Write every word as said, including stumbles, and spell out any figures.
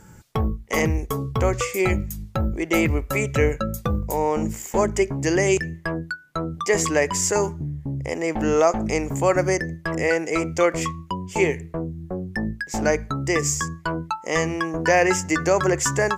and touch here with a repeater on four tick delay, just like so, and a block in front of it and a torch here. It's like this, and that is the double extend